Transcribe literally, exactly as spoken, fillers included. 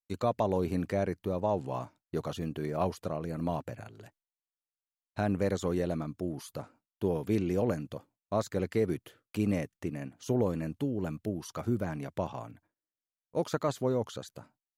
kapaloihin käärittyä vauvaa, joka syntyi Australian maaperälle. Hän versoi elämän puusta, tuo villi olento, askel kevyt, kineettinen, suloinen tuulen puuska hyvän ja pahan. Oksa kasvoi oksasta,